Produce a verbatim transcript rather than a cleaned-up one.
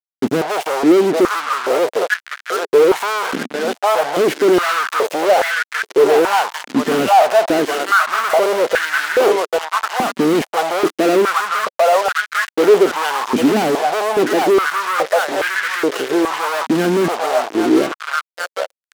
desarrollamiento pero esa visto en la sociedad de verdad y con las patatas podemos que es cuando es para una para una pero es de la necesidad finalmente